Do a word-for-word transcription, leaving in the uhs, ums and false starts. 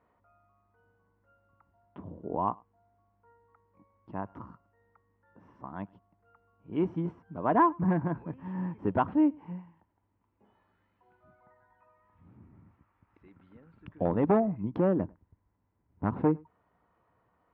trois, quatre, cinq et six. Bah voilà. C'est parfait. On est bon, nickel. Parfait.